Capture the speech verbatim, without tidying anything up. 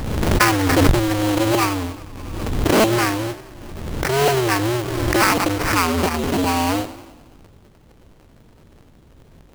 ตั้งเป็นเรื่องในหนังเรื่องนั้นกลายเป็นข่าวใหญ่ไปแล้ว